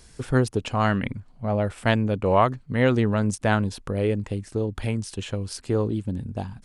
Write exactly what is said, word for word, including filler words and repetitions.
prefers the charming, while our friend the dog merely runs down his prey and takes little pains to show skill even in that.